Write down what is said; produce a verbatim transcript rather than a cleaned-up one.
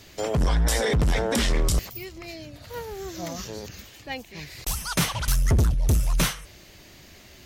Excuse me. Oh, thank you.